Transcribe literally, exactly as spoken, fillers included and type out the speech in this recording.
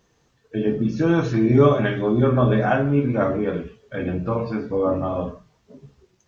El episodio se dio en el gobierno de Almir Gabriel, el entonces gobernador.